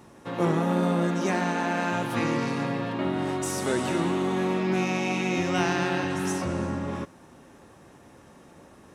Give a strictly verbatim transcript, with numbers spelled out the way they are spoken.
Он явил свою